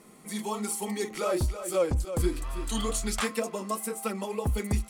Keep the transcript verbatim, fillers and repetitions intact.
Sie wollen es von mir gleich sein, dick. Du lutsch nicht dick, aber machst jetzt dein Maul auf, wenn nicht